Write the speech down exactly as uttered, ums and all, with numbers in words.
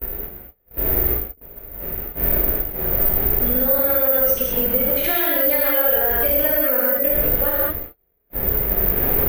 No, es que de hecho la niña, la verdad, que es la que más me preocupa.